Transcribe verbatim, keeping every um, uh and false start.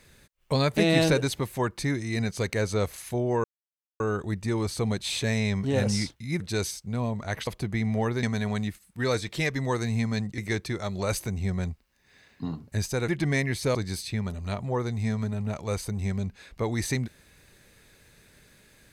Well, I think and, you've said this before too, Ian. It's like as a four, we deal with so much shame, yes. and you, you just know I'm actually have to be more than human. And when you realize you can't be more than human, you go to I'm less than human. Mm. Instead of you demand yourself as just human. I'm not more than human. I'm not less than human. But we seem to